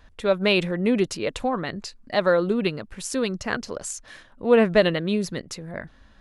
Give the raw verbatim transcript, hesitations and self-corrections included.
To have made her nudity a torment, ever eluding and pursuing Tantalus, would have been an amusement to her.